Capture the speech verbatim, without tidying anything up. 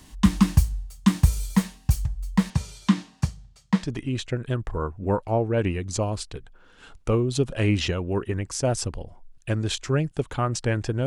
to the Eastern Emperor were already exhausted. Those of Asia were inaccessible, and the strength of Constantinople